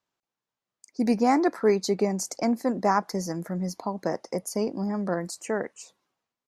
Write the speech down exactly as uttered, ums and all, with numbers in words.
He began to preach against infant baptism from his pulpit at Saint Lambert's Church.